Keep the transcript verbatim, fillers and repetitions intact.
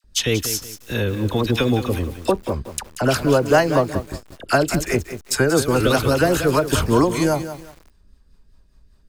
שייקס, מקומות יותר מורכבים. עוד פעם, אנחנו עדיין מרקט, אל תטעה, בסדר? זאת אומרת, אנחנו עדיין חברת טכנולוגיה,